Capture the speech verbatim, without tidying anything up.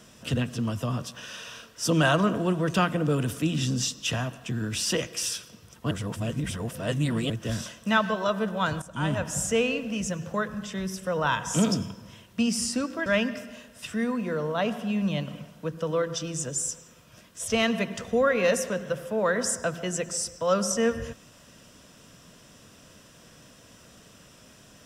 connected my thoughts. So Madeline, we're talking about Ephesians chapter six. Right there. Now, beloved ones, mm. I have saved these important truths for last. Mm. Be super strength through your life union with the Lord Jesus. Stand victorious with the force of his explosive